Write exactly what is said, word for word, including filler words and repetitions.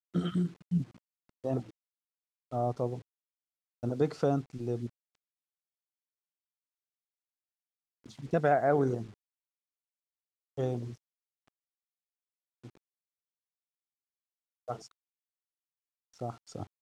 جامد. اه طبعا. انا بيج فان اللي مش متابع قوي يعني. فاهم. صح صح صح.